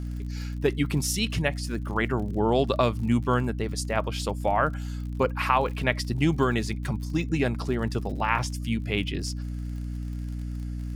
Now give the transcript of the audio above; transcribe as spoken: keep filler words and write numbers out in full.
that you can see connects to the greater world of New Bern that they've established so far, but how it connects to New Bern is completely unclear until the last few pages.